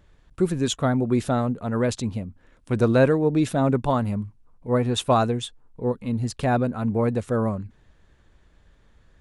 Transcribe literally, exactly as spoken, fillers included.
Proof of this crime will be found on arresting him, for the letter will be found upon him, or at his father's, or in his cabin on board the Pharaon.